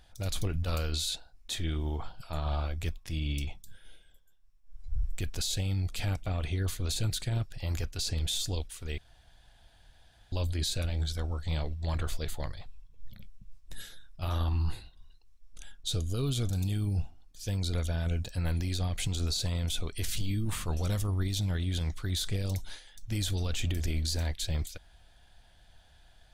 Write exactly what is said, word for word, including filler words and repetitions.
that's what it does to uh, get the get the same cap out here for the sense cap and get the same slope for the. Love these settings. They're working out wonderfully for me. Um, so those are the new things that I've added, and then these options are the same. So if you, for whatever reason, are using Prescale, these will let you do the exact same thing.